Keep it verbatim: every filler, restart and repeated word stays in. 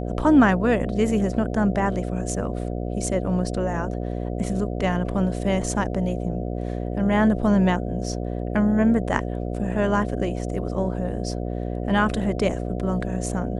"Upon my word, Lizzie has not done badly for herself," he said almost aloud, as he looked down upon the fair sight beneath him, and round upon the mountains, and remembered that, for her life at least, it was all hers, and after her death would belong to her son.